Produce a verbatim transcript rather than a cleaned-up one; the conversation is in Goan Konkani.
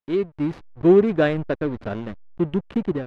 एक दीस गौरी गायेन ताका विचारलें, तूं दुख्खी कित्याक?